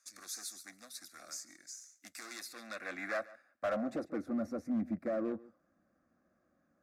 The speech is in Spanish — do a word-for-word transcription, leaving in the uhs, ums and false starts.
sí. procesos de hipnosis, ¿verdad? Así es. Y que hoy es toda una realidad. Para muchas personas ha significado